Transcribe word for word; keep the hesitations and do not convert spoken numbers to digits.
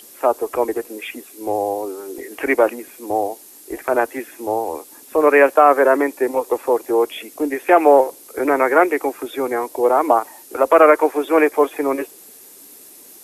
fatto come l'etnicismo, il tribalismo, il fanatismo, sono realtà veramente molto forti oggi. Quindi siamo in una grande confusione ancora, ma la parola confusione forse non è